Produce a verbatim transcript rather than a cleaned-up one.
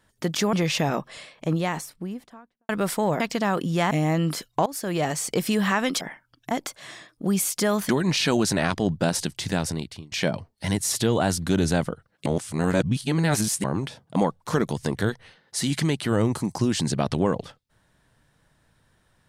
The Georgia Show. And yes, we've talked about it before. Checked it out yet. And also, yes, if you haven't yet, we still think Jordan Show was an Apple Best of two thousand eighteen show, and it's still as good as ever. Ulf Nerd became as informed, a more critical thinker, so you can make your own conclusions about the world.